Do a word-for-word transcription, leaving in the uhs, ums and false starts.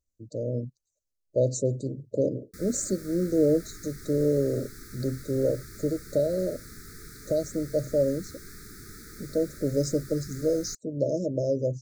Então, pode ser que quando- um segundo antes de tu, de tu clicar, faça uma interferência. Então, tipo, você precisa estudar mais a